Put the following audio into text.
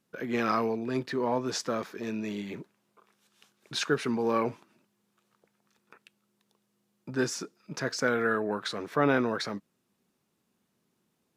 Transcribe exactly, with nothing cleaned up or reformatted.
Again, I will link to all this stuff in the description below. This text editor works on front end, works on